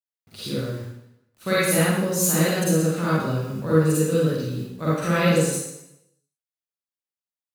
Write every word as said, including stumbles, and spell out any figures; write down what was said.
Cure. For example, silence is a problem, or visibility, or pride is